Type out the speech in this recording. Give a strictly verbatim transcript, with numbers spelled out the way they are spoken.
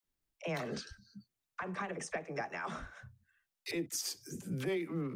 And I'm kind of expecting that now. It's they